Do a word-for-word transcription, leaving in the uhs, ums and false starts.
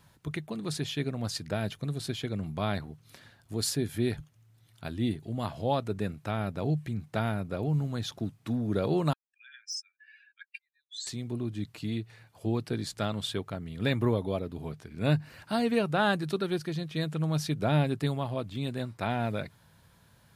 Porque quando você chega numa cidade, quando você chega num bairro, você vê ali uma roda dentada, ou pintada, ou numa escultura, ou na praça, aquele é o símbolo de que Rotary está no seu caminho. Lembrou agora do Rotary, né? Ah, é verdade, toda vez que a gente entra numa cidade tem uma rodinha dentada.